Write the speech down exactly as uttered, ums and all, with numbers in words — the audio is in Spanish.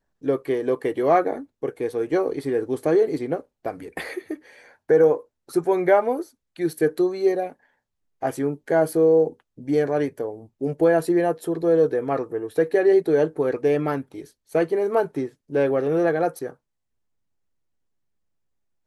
lo que, lo que yo haga, porque soy yo, y si les gusta bien, y si no, también. Pero supongamos que usted tuviera así un caso bien rarito, un, un poder así bien absurdo de los de Marvel. ¿Usted qué haría si tuviera el poder de Mantis? ¿Sabe quién es Mantis? La de Guardianes de la Galaxia.